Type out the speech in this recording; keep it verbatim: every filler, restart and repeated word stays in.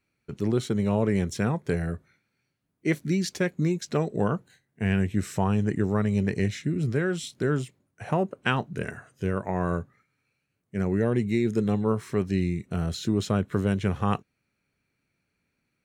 the listening audience out there, if these techniques don't work and if you find that you're running into issues, there's there's help out there. There are, you know, we already gave the number for the uh, suicide prevention hot.